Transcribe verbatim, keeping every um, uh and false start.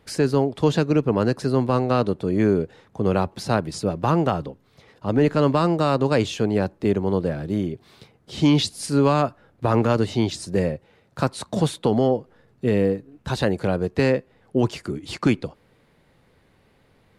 セゾン、当社グループのマネックセゾンヴァンガードというこのラップサービスはヴァンガード、アメリカのヴァンガードが一緒にやっているものであり、品質はヴァンガード品質で、かつコストも、えー、他社に比べて大きく低いと。